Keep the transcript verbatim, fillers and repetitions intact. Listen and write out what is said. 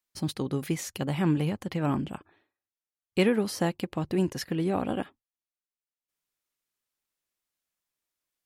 som stod och viskade hemligheter till varandra. Är du då säker på att du inte skulle göra det?